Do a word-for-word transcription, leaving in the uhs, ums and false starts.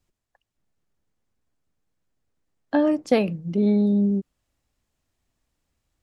เออเจ๋งดี